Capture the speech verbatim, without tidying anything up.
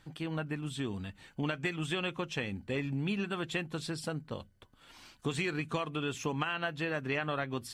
Anche una delusione, una delusione cocente, è il millenovecentosessantotto. Così il ricordo del suo manager Adriano Ragozzini.